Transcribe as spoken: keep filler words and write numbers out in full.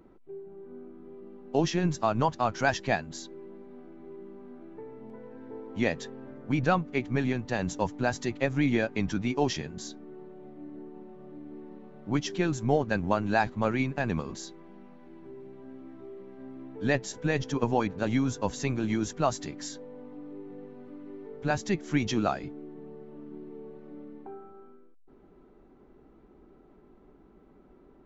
Oceans are not our trash cans. Yet, we dump eight million tons of plastic every year into the oceans, which kills more than one lakh marine animals. Let's pledge to avoid the use of single-use plastics. Plastic-free July.